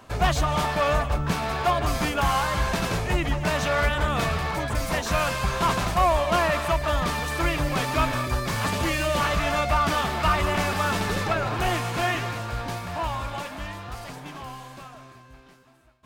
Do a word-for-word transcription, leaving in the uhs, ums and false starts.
Special offer, don't be like easy pleasure and a cool sensation. Ah, all legs open, the string wake up. I feel alive in a banner, baile, well, well, live, live. Hard like me, takes me over.